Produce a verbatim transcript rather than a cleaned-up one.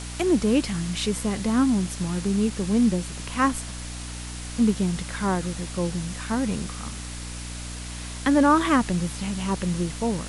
In the daytime she sat down once more beneath the windows of the castle, and began to card with her golden carding comb. And then all happened as it had happened before.